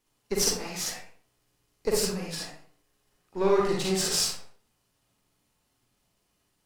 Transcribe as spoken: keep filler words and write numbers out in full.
It's amazing. It's amazing. Glory to Jesus.